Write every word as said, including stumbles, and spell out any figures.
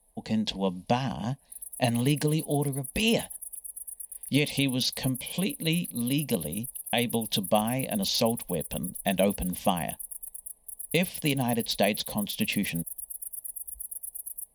walk into a bar and legally order a beer. Yet he was completely legally able to buy an assault weapon and open fire. If the United States Constitution